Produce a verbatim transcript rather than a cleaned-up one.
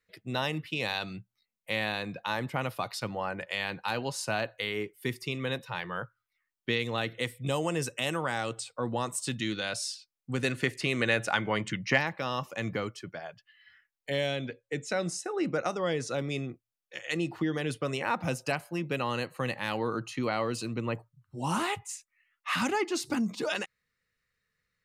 nine p.m. and I'm trying to fuck someone, and I will set a fifteen minute timer being like, if no one is en route or wants to do this within fifteen minutes, I'm going to jack off and go to bed. And it sounds silly, but otherwise, I mean, any queer man who's been on the app has definitely been on it for an hour or two hours and been like, what? How did I just spend an